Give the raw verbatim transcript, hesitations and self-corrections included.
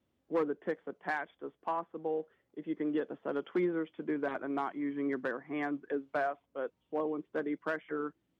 where the tick's attached as possible. If you can get a set of tweezers to do that and not using your bare hands is best, but slow and steady pressure